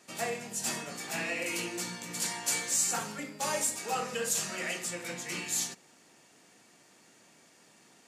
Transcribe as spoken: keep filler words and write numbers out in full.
paint and the pain. Sacrifice, blunders, creativities.